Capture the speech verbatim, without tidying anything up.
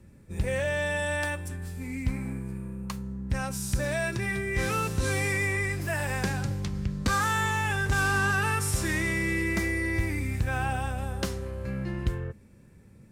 Helt kvitt, jag säljer ut viner, alla sidor.